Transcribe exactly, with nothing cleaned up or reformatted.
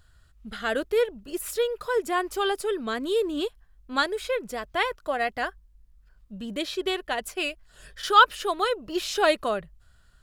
ভারতের বিশৃঙ্খল যান চলাচল মানিয়ে নিয়ে মানুষের যাতায়াত করাটা বিদেশীদের কাছে সবসময় বিস্ময়কর।